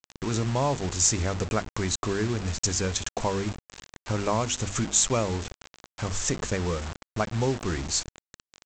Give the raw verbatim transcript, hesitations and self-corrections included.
It was a marvel to see how the blackberries grew in this deserted quarry, how large the fruits swelled, how thick they were, like mulberries.